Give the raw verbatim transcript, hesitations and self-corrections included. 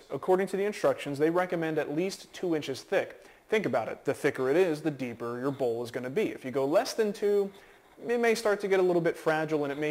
According to the instructions, they recommend at least two inches thick. Think about it. The thicker it is, the deeper your bowl is going to be. If you go less than two, it may start to get a little bit fragile and it may